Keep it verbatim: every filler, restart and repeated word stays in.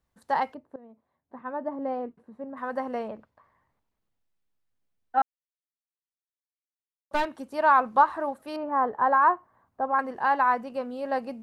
شفتها اكيد في في حمادة هلال، في فيلم حمادة هلال. مطاعم كتيرة على البحر وفيها القلعة. طبعا القلعة دي جميلة جدا.